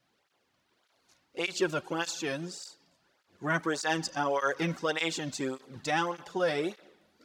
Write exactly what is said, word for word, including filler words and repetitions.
Each of the questions represent our inclination to downplay